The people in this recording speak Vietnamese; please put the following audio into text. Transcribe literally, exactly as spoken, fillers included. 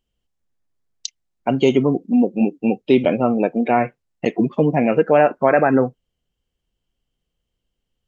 Anh chơi chung với một một một, một team bạn thân là con trai, thì cũng không thằng nào thích coi đá, coi đá banh luôn.